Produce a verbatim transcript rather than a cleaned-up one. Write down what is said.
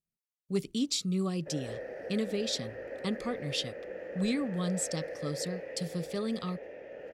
With each new idea, innovation, and partnership, we're one step closer to fulfilling our